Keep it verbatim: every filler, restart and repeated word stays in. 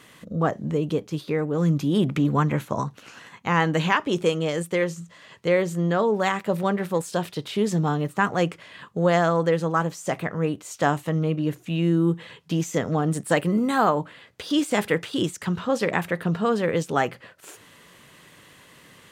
what they get to hear will indeed be wonderful. And the happy thing is there's there's no lack of wonderful stuff to choose among. It's not like, well, there's a lot of second-rate stuff and maybe a few decent ones. It's like, no, piece after piece, composer after composer is like